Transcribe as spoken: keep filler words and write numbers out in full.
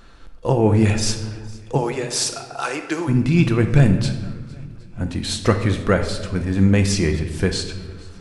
Oh yes, oh yes, I do indeed repent. And he struck his breast with his emaciated fist.